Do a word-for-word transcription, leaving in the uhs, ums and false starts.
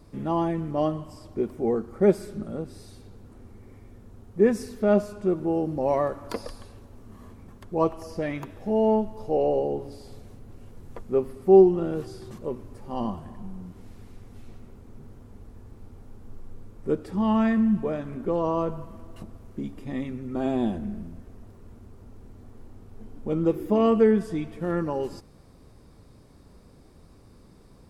Nine months before Christmas, this festival marks what Saint Paul calls the fullness of time. The time when God became man, when the Father's eternal